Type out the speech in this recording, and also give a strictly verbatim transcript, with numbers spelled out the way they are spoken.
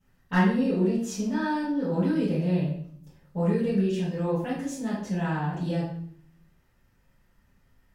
아니, 우리 지난 월요일에 월요일의 뮤지션으로 프랭크 시나트라 이야기